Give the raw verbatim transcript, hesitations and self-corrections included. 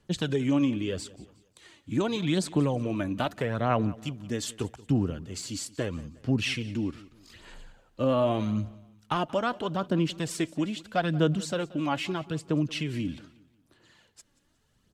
Este de Ion Iliescu. Ion Iliescu, la un moment dat, că era un tip de structură, de sistem, pur și dur, a apărat odată niște securiști care dăduseră cu mașina peste un civil.